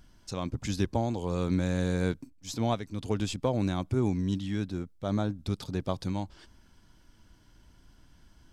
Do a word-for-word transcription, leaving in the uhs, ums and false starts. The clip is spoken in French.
Ça va un peu plus dépendre, mais justement avec notre rôle de support, on est un peu au milieu de pas mal d'autres départements.